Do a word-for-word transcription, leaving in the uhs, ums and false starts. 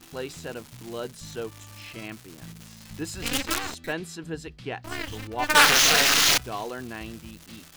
playset of blood-soaked champions. This is as expensive as it gets. The walkers are one dollar ninety each.